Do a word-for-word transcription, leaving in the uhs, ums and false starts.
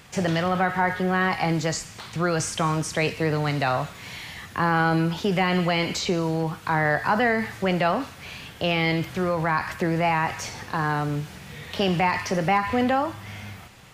to the middle of our parking lot and just threw a stone straight through the window. Um, he then went to our other window and threw a rock through that, um, came back to the back window,